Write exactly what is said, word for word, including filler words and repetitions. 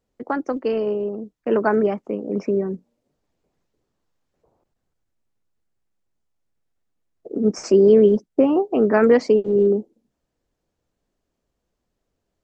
¿Cuánto que, que lo cambiaste el sillón? Sí, viste. En cambio, si